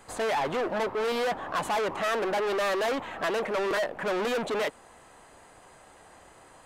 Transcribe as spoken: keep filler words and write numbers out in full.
เสียอายุมุกวีอาศัยทานมันดังนาในอันนั้นขนมขนมเลี้ยมจีเนี่ย